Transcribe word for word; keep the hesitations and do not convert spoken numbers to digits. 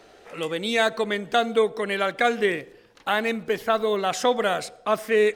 Lo venía comentando con el alcalde, han empezado las obras hace